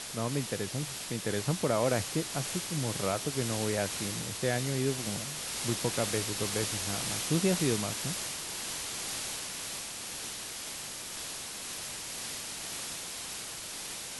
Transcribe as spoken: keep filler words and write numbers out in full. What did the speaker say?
No, me interesan, me interesan por ahora. Es que hace como rato que no voy al cine. Este año he ido como muy pocas veces, dos veces nada más. Tú sí has ido más, ¿no?